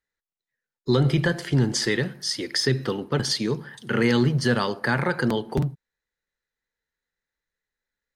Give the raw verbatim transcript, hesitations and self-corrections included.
L'entitat financera, si accepta l'operació, realitzarà el càrrec en el compte.